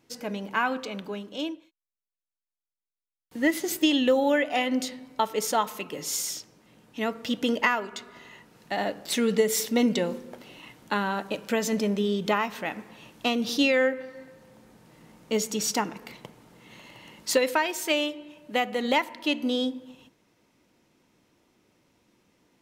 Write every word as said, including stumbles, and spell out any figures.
coming out and going in. This is the lower end of esophagus, you know, peeping out uh, through this window uh, present in the diaphragm. And here is the stomach. So if I say that the left kidney